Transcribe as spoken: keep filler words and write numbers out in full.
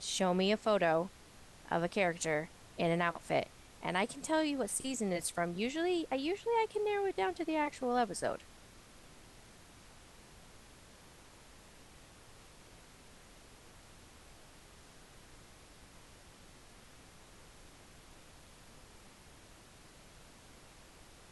show me a photo of a character in an outfit, and I can tell you what season it's from. Usually, I usually I can narrow it down to the actual episode.